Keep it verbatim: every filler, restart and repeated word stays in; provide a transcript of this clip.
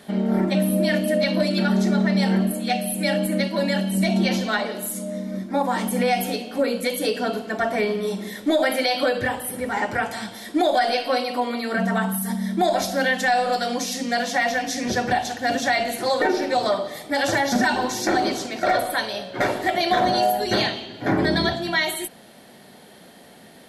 Як смерть, від якої немагчыма памерці, як смерть, від якої мертвяки жываюць. Мова, дзеля якой дзяцей кладуць на патэльні. Мова, дзеля якой брат забівае брата. Мова, ад якой нікому не ўратавацца. Мова, што нараджае рода мужчын, наражае жанчын, жабрачак, наражае безгаловых жывёлаў, наражае жабаў з чалавечымі галасамі. Гэтай мовы не існуе. Яна нават не мае сістэмы.